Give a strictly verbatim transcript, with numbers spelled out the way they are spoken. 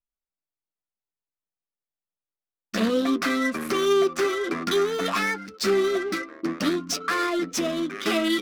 A, B, C, D, E, F, G, H, I, J, K,